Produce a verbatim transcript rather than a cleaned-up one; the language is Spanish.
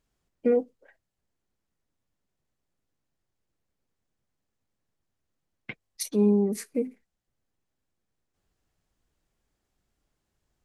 No. Sí, es que